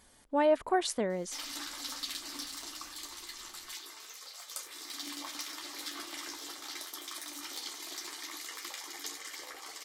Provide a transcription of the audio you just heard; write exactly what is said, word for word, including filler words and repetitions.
Why, of course there is.